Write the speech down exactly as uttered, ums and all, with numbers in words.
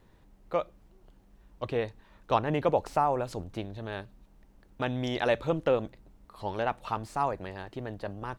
ก็โอเคก่อนหน้านี้ก็บอกเศร้าแล้วสมจริงใช่ไหมมันมีอะไรเพิ่มเติมของระดับความเศร้าอีกไหมฮะที่มันจะมาก